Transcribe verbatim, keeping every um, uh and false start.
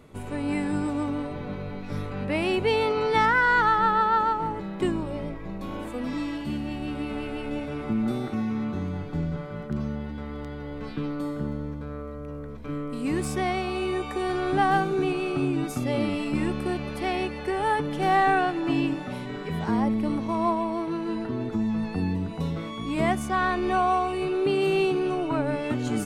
For you, baby, now do it for me. You say you could love me, you say you could take good care of me if I'd come home. Yes, I know you mean